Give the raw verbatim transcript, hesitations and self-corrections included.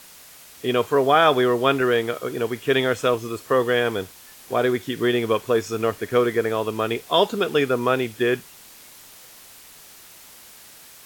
You know, for a while we were wondering, you know, are we kidding ourselves with this program, and why do we keep reading about places in North Dakota getting all the money? Ultimately, the money did